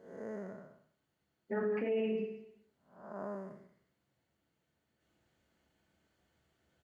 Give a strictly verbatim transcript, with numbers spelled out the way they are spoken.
اوكي.